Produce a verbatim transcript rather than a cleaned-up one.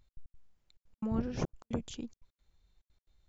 можешь включить